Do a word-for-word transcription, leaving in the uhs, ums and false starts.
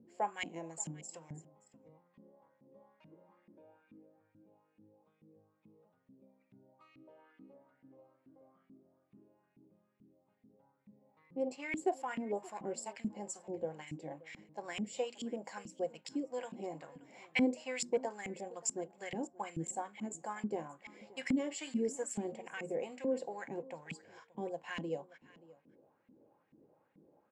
from my Amazon store. And here's the final look for our second pencil holder lantern. The lampshade even comes with a cute little handle. And here's what the lantern looks like lit up when the sun has gone down. You can actually use this lantern either indoors or outdoors on the patio.